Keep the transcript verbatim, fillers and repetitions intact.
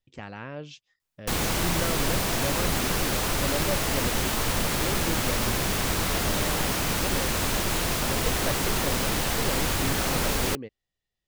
décalage. Euh,